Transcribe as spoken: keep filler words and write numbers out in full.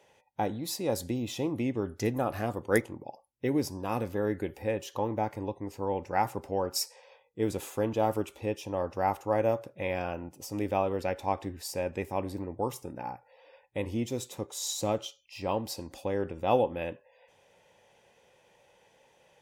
At U C S B, Shane Bieber did not have a breaking ball. It was not a very good pitch. Going back and looking through old draft reports, it was a fringe average pitch in our draft write-up, and some of the evaluators I talked to said they thought it was even worse than that. And he just took such jumps in player development.